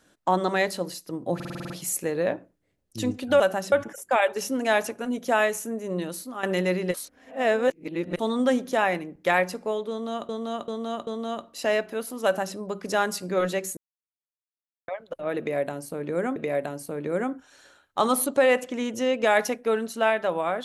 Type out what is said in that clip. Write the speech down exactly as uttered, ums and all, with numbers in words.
anlamaya çalıştım o hisleri. Çünkü dört zaten dört kız kardeşin gerçekten hikayesini dinliyorsun anneleriyle. Evet, sonunda hikayenin gerçek olduğunu, bunu, bunu, bunu şey yapıyorsun zaten şimdi bakacağın için göreceksin da öyle bir yerden söylüyorum, bir yerden söylüyorum. Ama süper etkileyici gerçek görüntüler de var.